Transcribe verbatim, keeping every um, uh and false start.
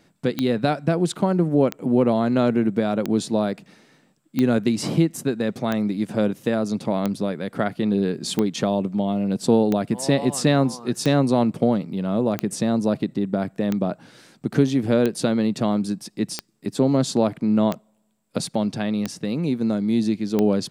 But yeah, that that was kind of what, what I noted about it was like, you know, these hits that they're playing that you've heard a thousand times, like they crack into Sweet Child of Mine, and it's all like, it, oh, sa- it sounds nice. It sounds on point, you know, like it sounds like it did back then, but because you've heard it so many times, it's it's it's almost like not a spontaneous thing, even though music is always